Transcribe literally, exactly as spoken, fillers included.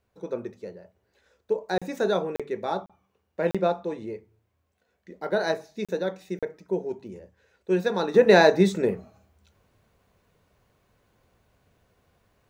उसको दंडित किया जाए। तो ऐसी सजा होने के बाद पहली बात तो ये कि अगर ऐसी सजा किसी व्यक्ति को होती है, तो जैसे मान लीजिए न्यायाधीश ने